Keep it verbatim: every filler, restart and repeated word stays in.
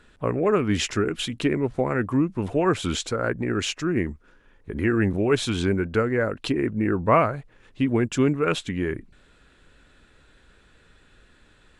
On one of these trips, he came upon a group of horses tied near a stream, and hearing voices in a dugout cave nearby, he went to investigate.